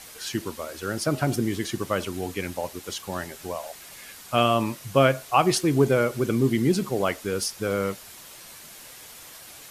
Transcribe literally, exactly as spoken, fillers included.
supervisor. And sometimes the music supervisor will get involved with the scoring as well. Um, but obviously with a, with a movie musical like this, the,